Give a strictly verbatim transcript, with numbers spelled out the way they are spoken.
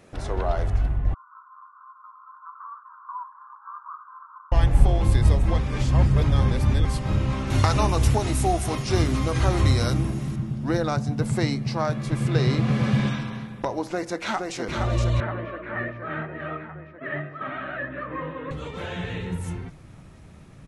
arrived. Forces of what and on the twenty-fourth of June, Napoleon, realising defeat, tried to flee, but was later captured.